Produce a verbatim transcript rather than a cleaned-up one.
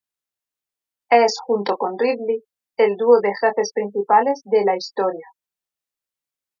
Es, junto con Ridley, el dúo de jefes principales de la historia.